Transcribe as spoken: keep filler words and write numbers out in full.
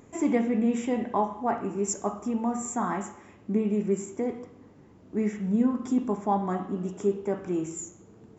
the definition of what is its optimal size be revisited with new key performance indicator place